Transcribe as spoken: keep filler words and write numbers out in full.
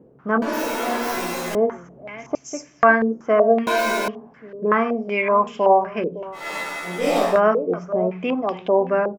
Number is six one seven nine zero four H. Date of birth is nineteenth October